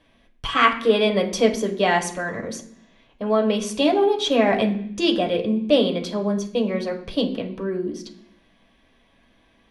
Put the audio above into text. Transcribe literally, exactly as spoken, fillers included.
pack it in the tips of gas burners, and one may stand on a chair and dig at it in vain until one's fingers are pink and bruised.